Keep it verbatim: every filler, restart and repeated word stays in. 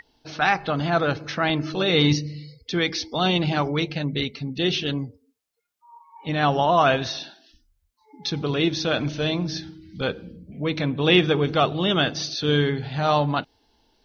fact on how to train fleas to explain how we can be conditioned in our lives to believe certain things, that we can believe that we've got limits to how much